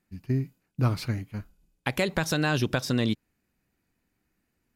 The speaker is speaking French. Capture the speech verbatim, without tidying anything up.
dans cinq ans. À quel personnage ou personnalité